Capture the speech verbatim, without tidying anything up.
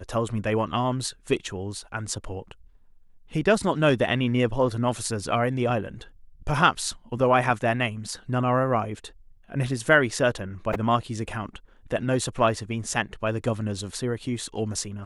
that tells me they want arms, victuals, and support. He does not know that any Neapolitan officers are in the island. Perhaps, although I have their names, none are arrived, and it is very certain, by the Marquis's account, that no supplies have been sent by the governors of Syracuse or Messina.